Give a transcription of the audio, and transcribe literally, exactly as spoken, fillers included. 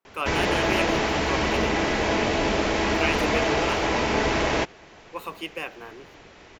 ก่อนหน้านี้ก็ยังเห็นตัวปกติใครจะไปรู้ล่ะว่าเขาคิดแบบนั้น